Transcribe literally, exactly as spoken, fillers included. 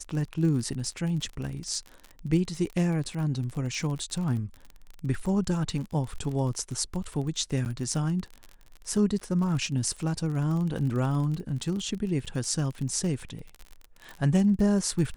let loose in a strange place, beat the air at random for a short time, before darting off towards the spot for which they are designed, so did the Marchioness flutter round and round until she believed herself in safety, and then bear swift